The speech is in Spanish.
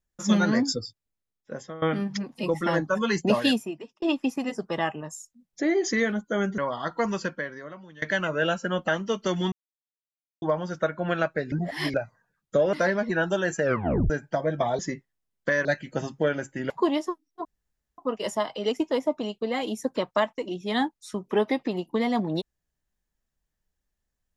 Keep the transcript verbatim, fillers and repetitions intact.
son Ujú, anexos. O sea, son ujú, complementando exacto. la historia. Difícil, es que es difícil de superarlas. Sí, sí, honestamente. Pero, ah, cuando se perdió la muñeca Anabel hace no tanto, todo el mundo vamos a estar como en la película. Todo estaba imaginándole ese, estaba el vals y pero aquí cosas por el estilo. Curioso porque, o sea, el éxito de esa película hizo que aparte le hicieran su propia película La Muñeca.